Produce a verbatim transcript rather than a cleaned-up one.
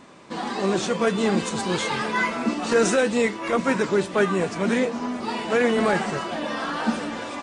Он еще поднимется, слушай. Сейчас задние копыта хочешь поднять. Смотри, смотри внимательно.